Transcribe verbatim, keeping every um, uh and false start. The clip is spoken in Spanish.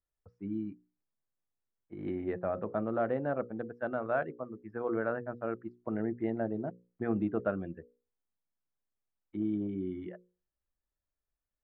así, y estaba tocando la arena, de repente empecé a nadar y cuando quise volver a descansar al piso, poner mi pie en la arena, me hundí totalmente. Y